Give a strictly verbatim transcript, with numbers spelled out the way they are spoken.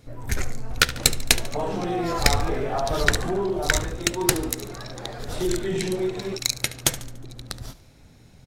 শিল্পী সমিতি